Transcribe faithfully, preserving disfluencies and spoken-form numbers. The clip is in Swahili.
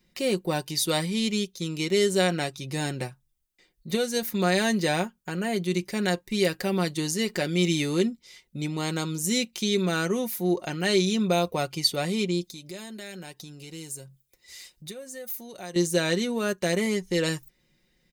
ke kwa Kiswahili, Kiingereza na Kiganda. Joseph Mayanja, anayejulikana pia kama Jose Chameleone, ni mwanamuziki maarufu anayeimba kwa Kiswahili, Kiganda na Kiingereza. Joseph alizaliwa tarehe